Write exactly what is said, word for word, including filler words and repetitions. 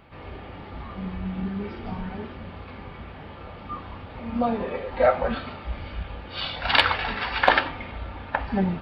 My camera.